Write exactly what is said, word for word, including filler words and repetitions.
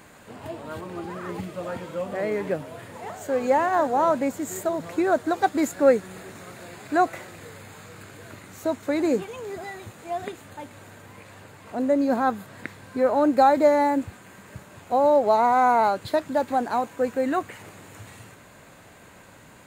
There you go. So yeah, wow, this is so cute. Look at this koi. Look. So pretty. It's getting really, really spiky. And then you have your own garden. Oh wow. Check that one out, koi koi. Look.